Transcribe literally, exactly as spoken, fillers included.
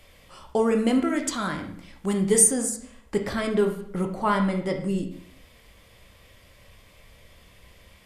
Or remember a time when this is the kind of requirement that we